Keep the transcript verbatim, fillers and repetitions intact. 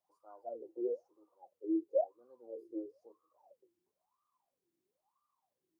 فرزند به خودش شروع کند و یک جریان درست رو شکل دهد.